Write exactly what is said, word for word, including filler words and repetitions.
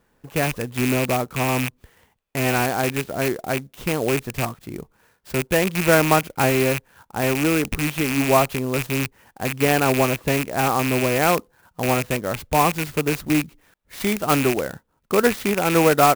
podcast at gmail dot com, and I, I just I, I can't wait to talk to you. So thank you very much. I uh, I really appreciate you watching and listening. Again, I want to thank uh, on the way out. I want to thank our sponsors for this week, Sheath Underwear. Go to sheath underwear dot